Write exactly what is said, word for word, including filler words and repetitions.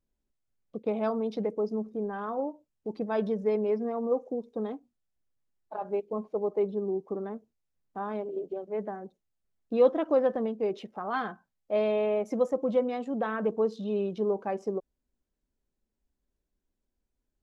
Porque realmente depois no final, o que vai dizer mesmo é o meu custo, né? Para ver quanto que eu vou ter de lucro, né? Ai, amiga, é verdade. E outra coisa também que eu ia te falar, é se você podia me ajudar depois de, de locar esse